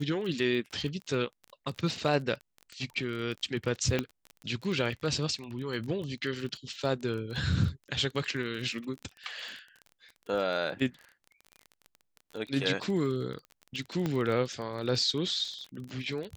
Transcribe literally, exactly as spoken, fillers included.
bouillon, il est très vite euh, un peu fade, vu que tu mets pas de sel. Du coup, j'arrive pas à savoir si mon bouillon est bon, vu que je le trouve fade euh, à chaque fois que je le, je le goûte. Ouais. Et, Ok. et du coup, euh, du coup, voilà, enfin, la sauce, le bouillon,